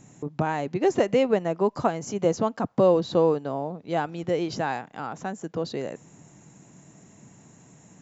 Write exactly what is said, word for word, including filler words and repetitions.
buy because that day when I go Courts and see there's one couple also you know ya middle age lah ah 三十多岁 like